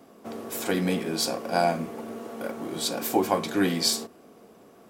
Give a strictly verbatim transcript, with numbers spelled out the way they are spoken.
three metres, um, it was uh, forty-five degrees.